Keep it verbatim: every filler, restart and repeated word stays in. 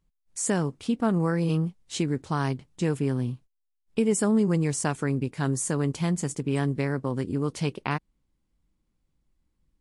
So, keep on worrying, she replied, jovially. It is only when your suffering becomes so intense as to be unbearable that you will take action.